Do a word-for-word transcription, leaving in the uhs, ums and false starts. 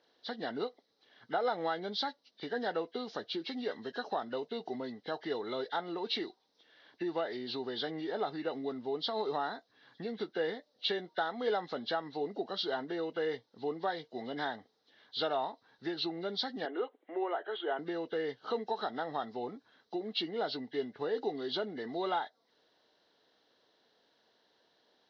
Sách nhà nước. Đã là ngoài ngân sách thì các nhà đầu tư phải chịu trách nhiệm về các khoản đầu tư của mình theo kiểu lời ăn lỗ chịu. Tuy vậy, dù về danh nghĩa là huy động nguồn vốn xã hội hóa, nhưng thực tế trên tám mươi lăm phần trăm vốn của các dự án bê o tê vốn vay của ngân hàng. Do đó, việc dùng ngân sách nhà nước mua lại các dự án bê o tê không có khả năng hoàn vốn cũng chính là dùng tiền thuế của người dân để mua lại.